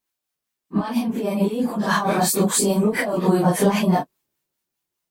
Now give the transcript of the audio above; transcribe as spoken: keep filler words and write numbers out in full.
Vanhempieni liikuntaharrastuksiin lukeutuivat lähinnä